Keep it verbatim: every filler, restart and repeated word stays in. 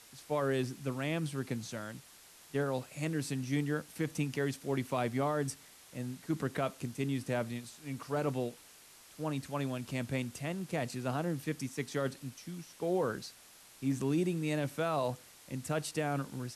as far as the Rams were concerned. Darrell Henderson Junior, fifteen carries, forty-five yards. And Cooper Kupp continues to have an incredible twenty twenty-one campaign. ten catches, one hundred fifty-six yards, and two scores. He's leading the N F L in touchdown